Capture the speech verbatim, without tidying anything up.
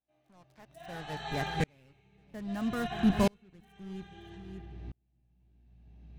text service yesterday. The number of people who received